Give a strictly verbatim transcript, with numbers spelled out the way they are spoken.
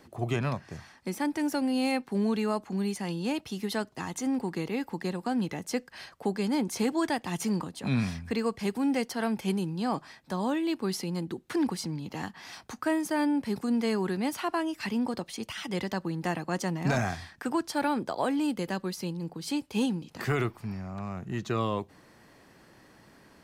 고개는 어때요? 네, 산등성이의 봉우리와 봉우리 사이에 비교적 낮은 고개를 고개라고 합니다. 즉 고개는 재보다 낮은 거죠. 음. 그리고 백운대처럼 대는요 널리 볼 수 있는 높은 곳입니다. 북한산 백운대에 오르면 사방이 가린 곳 없이 다 내려다 보인다라고 하잖아요. 네. 그곳처럼 널리 내다볼 수 있는 곳이 대입니다. 그렇군요. 이 저